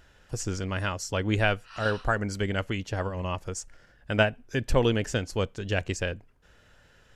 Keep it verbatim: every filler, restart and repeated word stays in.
offices in my house. Like we have, our apartment is big enough. We each have our own office. And that, it totally makes sense what Jackie said.